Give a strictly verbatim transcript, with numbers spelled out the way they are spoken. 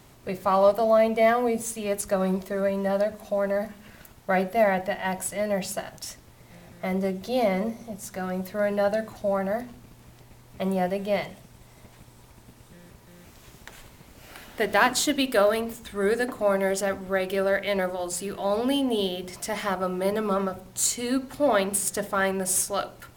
We follow the line down, we see it's going through another corner right there at the x-intercept. And again, it's going through another corner, and yet again. The dots should be going through the corners at regular intervals. You only need to have a minimum of two points to find the slope.